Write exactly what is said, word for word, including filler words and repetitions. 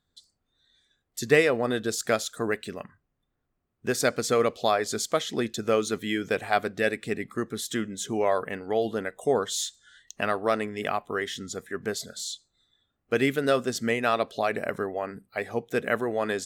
Today I want to discuss curriculum. This episode applies especially to those of you that have a dedicated group of students who are enrolled in a course and are running the operations of your business. But even though this may not apply to everyone, I hope that everyone is